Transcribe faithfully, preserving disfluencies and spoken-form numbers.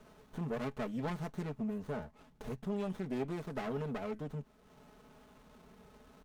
좀 뭐랄까, 이번 사태를 보면서 대통령실 내부에서 나오는 말도 좀